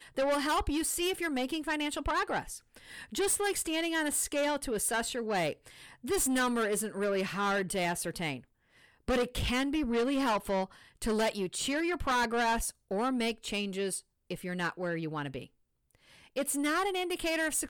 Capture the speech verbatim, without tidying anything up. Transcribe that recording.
that will help you see if you're making financial progress. Just like standing on a scale to assess your weight, this number isn't really hard to ascertain, but it can be really helpful to let you cheer your progress or make changes if you're not where you want to be. It's not an indicator of success.